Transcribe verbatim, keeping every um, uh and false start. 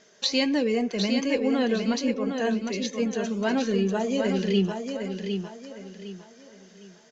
siendo evidentemente siendo uno de los más importantes centros urbanos del Valle del Rin.